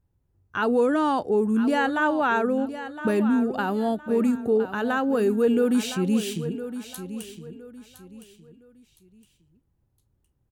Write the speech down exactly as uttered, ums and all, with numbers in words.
Àwòrán òrùlé aláwọ̀ aró pẹ̀lú àwọn koríko aláwọ̀ ewé lóríṣiríṣi.